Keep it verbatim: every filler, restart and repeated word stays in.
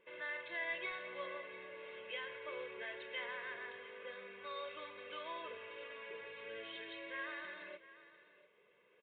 nadzieja głos, jak poznać wiarę w tym morzu bzdur, usłyszeć nas.